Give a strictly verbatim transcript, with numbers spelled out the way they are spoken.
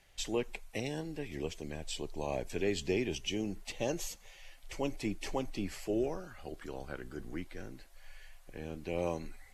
Slick, and you're listening to Matt Slick Live. Today's date is June tenth, twenty twenty-four. Hope you all had a good weekend. And um,